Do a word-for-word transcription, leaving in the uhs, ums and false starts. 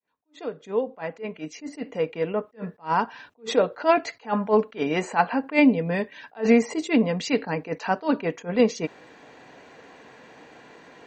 Kusho Joe Biden ki chisi teke lopten pa kusho Kurt Campbell ki salhakpe nimu ari sichu nyamshi kanke tato ke trolin shik